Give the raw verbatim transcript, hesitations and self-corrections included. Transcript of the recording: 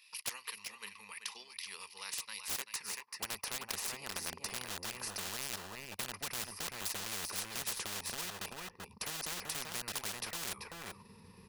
drunken woman whom I told you of last night said to me, when I tried to see him and obtain a ways away, away, and what I thought I saw was a wish to avoid me, turns out to have been quite true.